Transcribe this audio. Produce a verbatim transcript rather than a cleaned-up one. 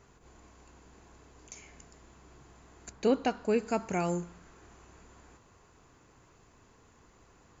кто такой капрал